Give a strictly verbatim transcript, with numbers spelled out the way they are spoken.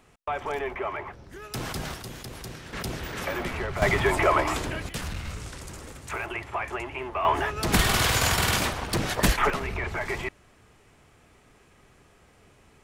Spy plane incoming. Enemy care package incoming. Friendly spy plane inbound. Friendly care package.